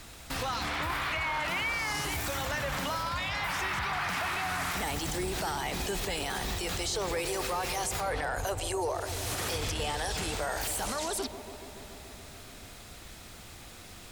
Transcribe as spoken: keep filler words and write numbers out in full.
ninety-three point five The Fan, the official radio broadcast partner of your Indiana Fever. Summer was a